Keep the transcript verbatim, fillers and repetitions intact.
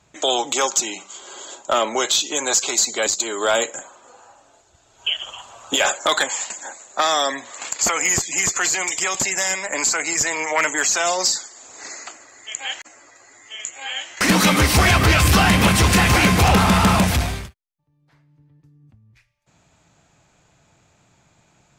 people guilty, um, which in this case you guys do, right? Yes. Yeah, okay. Um, so he's he's presumed guilty then, and so he's in one of your cells? You can be free and be a slave, but you can't be both!